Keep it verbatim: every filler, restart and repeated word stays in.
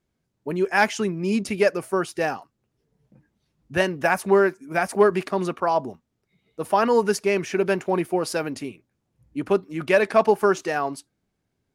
when you actually need to get the first down, then that's where that's where it becomes a problem. The final of this game should have been twenty-four seventeen. You put you get a couple first downs,